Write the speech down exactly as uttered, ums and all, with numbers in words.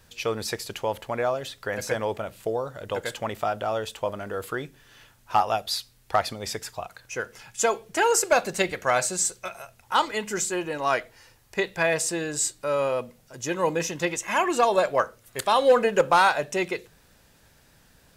Children six to twelve, twenty dollars. Grandstand okay. will open at four. Adults okay. twenty-five dollars. twelve and under are free. Hot laps approximately six o'clock. Sure. So tell us about the ticket prices. Uh, I'm interested in like pit passes, uh, general admission tickets. How does all that work? If I wanted to buy a ticket